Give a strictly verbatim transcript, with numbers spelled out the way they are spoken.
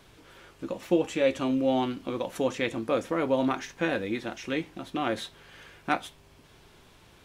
We've got forty-eight on one, and we've got forty-eight on both. Very well matched pair these, actually. That's nice. That's